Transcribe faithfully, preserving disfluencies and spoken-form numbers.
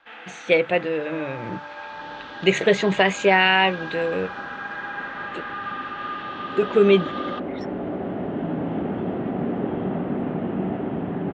S'il y avait pas de, heu, d'expression faciale ou de de de comédie.